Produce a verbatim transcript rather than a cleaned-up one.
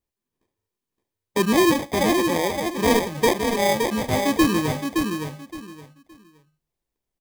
Het nummer